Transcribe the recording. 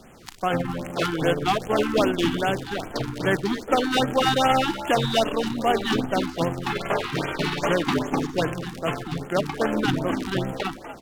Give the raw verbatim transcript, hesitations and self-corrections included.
Pantalla vuelvo al hilacha, me gusta la guaracha, la rumba y el cantón. Me gusta el pasión,